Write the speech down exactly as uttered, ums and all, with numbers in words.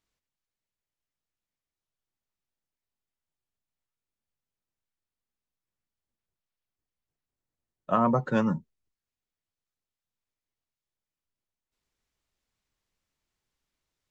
Ah, bacana.